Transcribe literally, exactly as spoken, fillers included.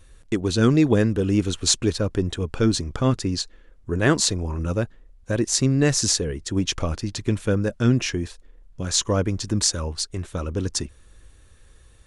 It was only when believers were split up into opposing parties, renouncing one another, that it seemed necessary to each party to confirm their own truth by ascribing to themselves infallibility.